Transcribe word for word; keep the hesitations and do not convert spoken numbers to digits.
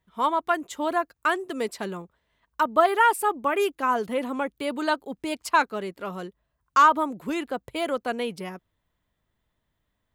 हम अपन छोरक अन्तमे छलहुँ आ बयरासभ बड़ीकाल धरि हमर टेबुलक उपेक्षा करैत रहल। आब हम घुरि कऽ फेर ओतऽ नहि जायब।